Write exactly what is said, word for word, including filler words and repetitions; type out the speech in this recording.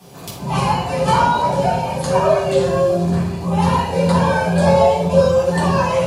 Happy birthday to you. Happy birthday to you.